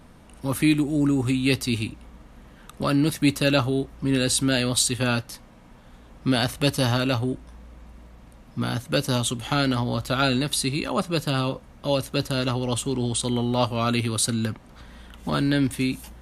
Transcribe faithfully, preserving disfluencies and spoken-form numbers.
وفي ألوهيته، وأن نثبت له من الأسماء والصفات ما أثبتها له ما أثبتها سبحانه وتعالى لنفسه أو أثبتها, أو أثبتها له رسوله صلى الله عليه وسلم، وأن ننفي